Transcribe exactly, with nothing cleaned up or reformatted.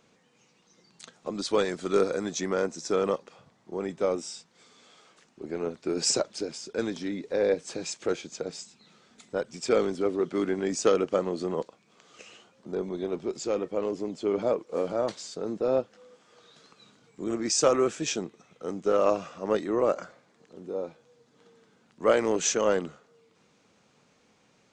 I'm just waiting for the energy man to turn up. When he does, we're going to do a S A P test, energy air test, pressure test. That determines whether a building needs solar panels or not. And then we're going to put solar panels onto a house, and uh, we're going to be solar efficient. And uh, I'll make you right. And uh, rain or shine,